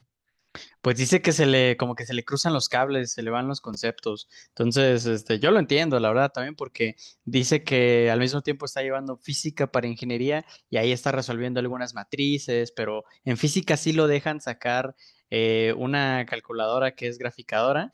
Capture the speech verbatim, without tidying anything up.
Pues dice que se le, como que se le cruzan los cables, se le van los conceptos. Entonces, este, yo lo entiendo, la verdad, también porque dice que al mismo tiempo está llevando física para ingeniería y ahí está resolviendo algunas matrices, pero en física sí lo dejan sacar eh, una calculadora que es graficadora